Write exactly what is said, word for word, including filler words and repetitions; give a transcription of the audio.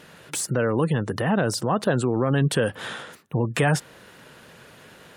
that are looking at the data, is a lot of times we'll run into, we'll guess